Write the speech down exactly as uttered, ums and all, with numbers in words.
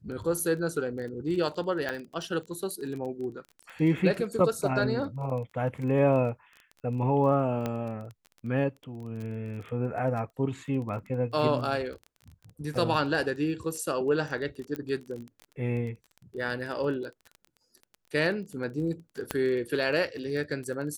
من قصة سيدنا سليمان، ودي يعتبر يعني من اشهر القصص اللي موجودة. في في لكن في قصة قصة بتاع تانية. اه بتاعت اللي هي لما هو مات وفضل قاعد على الكرسي وبعد كده اه الجن. ايوه، دي اه طبعا لا، ده دي قصة اولها حاجات كتير جدا. ايه. يعني هقول لك، كان في مدينة في في العراق اللي هي كان زمان